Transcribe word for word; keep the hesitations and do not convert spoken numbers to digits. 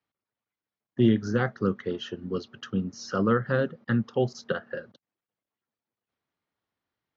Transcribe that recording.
The exact location was between Cellar Head and Tolsta Head.